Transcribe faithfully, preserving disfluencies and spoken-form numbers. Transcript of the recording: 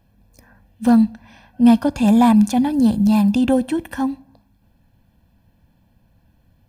Vâng, Ngài có thể làm cho nó nhẹ nhàng đi đôi chút không?